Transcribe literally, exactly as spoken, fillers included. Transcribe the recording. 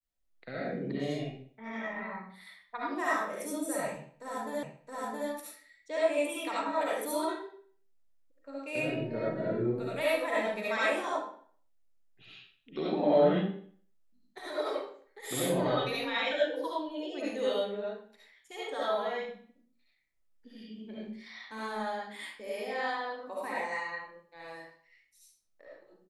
À, cắm vào để run rẩy. Tờ tờ tờ tờ. Chơi cái gì cắm vào để run? Có cái Đấy, tớ đã luôn. có đây có phải là một cái máy không? Đúng rồi, đúng Nhưng mà rồi. cái máy tôi cũng không nghĩ bình thường được. Chết rồi. À, thế à, có phải là à,